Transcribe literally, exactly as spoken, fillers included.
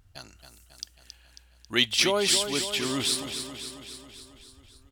Rejoice with Jerusalem.